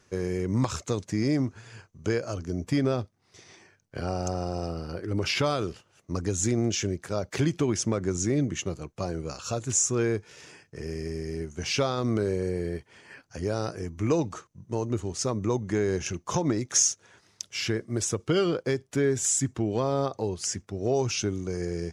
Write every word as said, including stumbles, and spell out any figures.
מחתרתיים בארגנטינה. למשל, מגזין שנקרא קליטוריס מגזין בשנת אלפיים ואחת עשרה, ושם היה בלוג מאוד מפורסם, בלוג של קומיקס, שמספר את סיפורה או סיפורו של